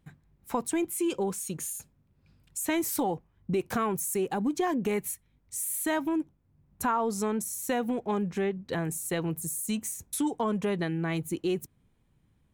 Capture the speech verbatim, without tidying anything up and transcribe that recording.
For twenty oh six, census dey count say Abuja get seven thousand seven hundred seventy-six, two hundred ninety-eight